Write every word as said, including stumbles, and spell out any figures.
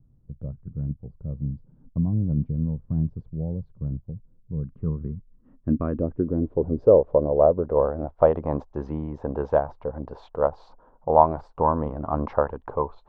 of Doctor Grenfell's cousins, among them General Francis Wallace Grenfell, Lord Kilvey, and by Doctor Grenfell himself on the Labrador in the fight against disease and disaster and distress along a stormy and uncharted coast.